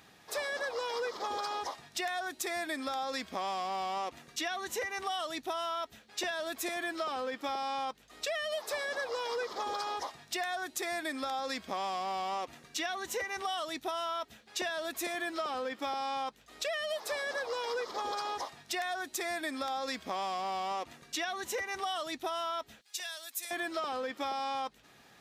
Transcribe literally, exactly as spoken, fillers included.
Gelatin and lollipop. Gelatin and lollipop. Gelatin and lollipop. Gelatin and lollipop. Gelatin and lollipop. Gelatin and lollipop. Gelatin and lollipop. Gelatin and lollipop. Gelatin and lollipop. Gelatin and lollipop. Gelatin and lollipop. Gelatin and lollipop.